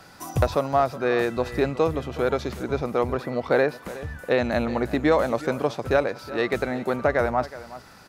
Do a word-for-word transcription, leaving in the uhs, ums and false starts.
Ya son más de doscientos los usuarios inscritos entre hombres y mujeres en el municipio en los centros sociales, y hay que tener en cuenta que además